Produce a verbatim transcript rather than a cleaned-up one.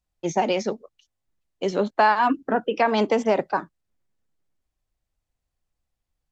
Pensar eso, porque eso está prácticamente cerca.